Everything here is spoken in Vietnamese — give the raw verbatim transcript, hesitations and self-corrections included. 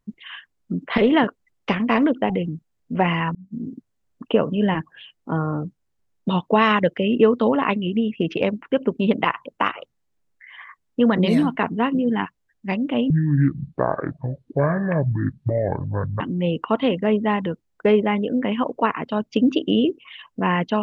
thấy là cáng đáng được gia đình, và kiểu như là ờ, bỏ qua được cái yếu tố là anh ấy đi thì chị em tiếp tục như hiện đại hiện tại. Nhưng mà nếu như mà Dạ. cảm giác như là gánh cái Như hiện tại nó quá là mệt mỏi và nặng nề, có thể gây ra được gây ra những cái hậu quả cho chính chị ý và cho